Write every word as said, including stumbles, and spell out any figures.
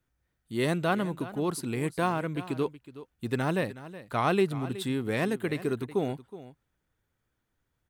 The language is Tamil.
ஏன் தான் நமக்கு கோர்ஸ் லேட்டா ஆரம்பிக்குதோ, இதனால காலேஜ் முடிச்சு வேலை கிடைக்கிறதுக்கும்